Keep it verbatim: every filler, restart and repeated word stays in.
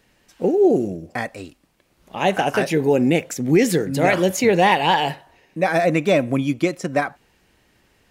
Ooh. At eight. I, th- I thought I, you were going Knicks. Wizards. All no. right, let's hear that. Uh, now, and again, when you get to that